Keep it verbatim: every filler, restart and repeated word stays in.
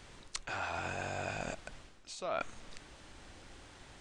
Uh, so,